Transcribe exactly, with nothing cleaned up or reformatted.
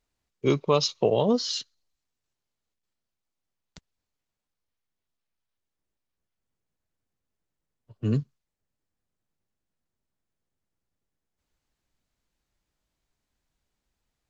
Irgendwas Force? Hm.